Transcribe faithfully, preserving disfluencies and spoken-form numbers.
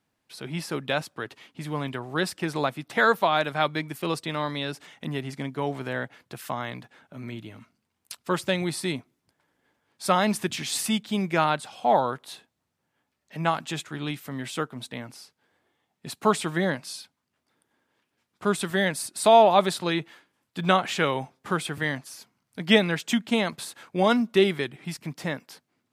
So he's so desperate, he's willing to risk his life. He's terrified of how big the Philistine army is, and yet he's going to go over there to find a medium. First thing we see, signs that you're seeking God's heart and not just relief from your circumstance, is perseverance. Perseverance. Saul obviously did not show perseverance. Again, there's two camps. One, David, he's content.